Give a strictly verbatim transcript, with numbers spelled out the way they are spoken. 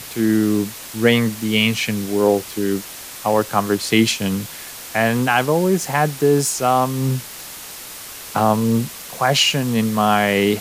to bring the ancient world to our conversation. And I've always had this um, um, question in my